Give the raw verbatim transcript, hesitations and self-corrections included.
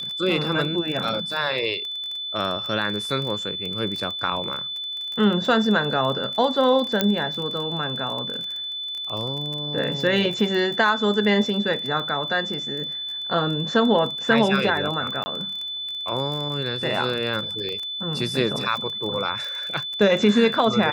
所以他们、嗯、呃在呃荷兰的生活水平会比较高嘛？嗯，算是蛮高的，欧洲整体来说都蛮高的。哦，对，所以其实大家说这边薪水比较高，但其实嗯生活生活物价也都蛮高的。哦，原来是这样子，嗯，其实也差不多啦。对，其实扣起来